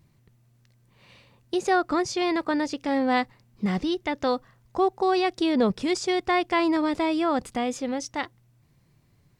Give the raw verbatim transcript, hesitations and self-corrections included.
以上、今週のこの時間はナビータと高校野球の九州大会の話題をお伝えしました。